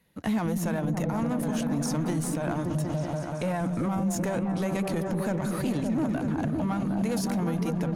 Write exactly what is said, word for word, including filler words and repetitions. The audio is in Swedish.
hänvisar även till annan forskning som visar att eh, man ska lägga krut på själva skillnaden här. Och man, dels kan man ju titta